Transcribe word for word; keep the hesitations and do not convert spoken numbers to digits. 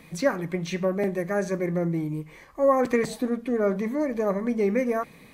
principalmente case per bambini o altre strutture al di fuori della famiglia immediata.